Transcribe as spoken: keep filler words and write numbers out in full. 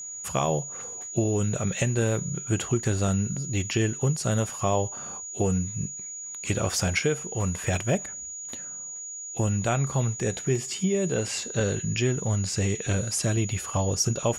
Frau und am Ende betrügt er dann die Jill und seine Frau und geht auf sein Schiff und fährt weg. Und dann kommt der Twist hier, dass äh, Jill und Say, äh, Sally, die Frau, sind auf